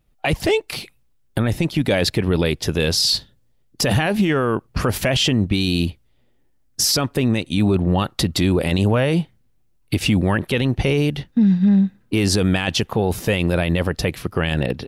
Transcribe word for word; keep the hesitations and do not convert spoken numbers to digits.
I think, and I think you guys could relate to this, to have your profession be something that you would want to do anyway, if you weren't getting paid, mm-hmm. is a magical thing that I never take for granted.